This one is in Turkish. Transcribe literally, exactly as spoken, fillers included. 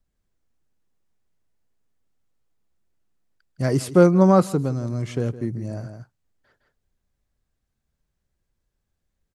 Ya İspanyol olmazsa ben onu şey yapayım ya.